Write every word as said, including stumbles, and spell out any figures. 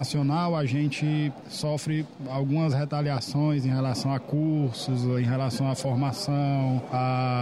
nacional, a gente sofre algumas retaliações em relação a cursos, em relação à formação, a